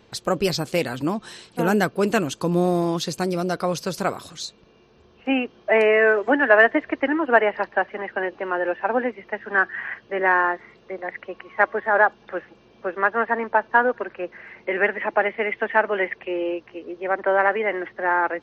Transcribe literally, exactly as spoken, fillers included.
las propias aceras, ¿no? Yolanda, cuéntanos, ¿cómo se están llevando a cabo estos trabajos? Sí, eh, bueno, la verdad es que tenemos varias actuaciones con el tema de los árboles y esta es una de las de las que quizá pues ahora pues pues más nos han impactado, porque el ver desaparecer estos árboles que, que llevan toda la vida en nuestra